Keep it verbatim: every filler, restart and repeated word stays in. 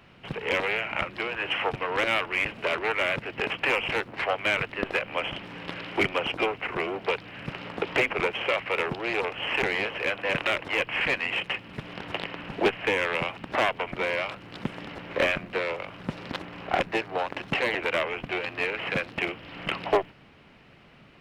The area. I'm doing this for morale reasons. I realize that there's still certain formalities that must we must go through, but the people have suffered a real serious, and they're not yet finished with their uh, problem there. And uh, I did want to tell you that I was doing this and to hope